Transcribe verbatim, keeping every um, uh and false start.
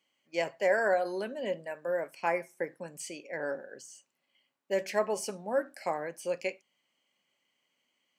Yet there are a limited number of high-frequency errors. The troublesome word cards look at